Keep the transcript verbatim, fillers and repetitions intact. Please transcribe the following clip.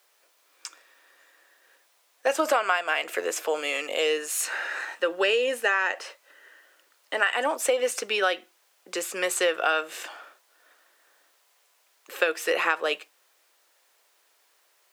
that's what's on my mind for this full moon, is the ways that, and I, I don't say this to be like dismissive of folks that have like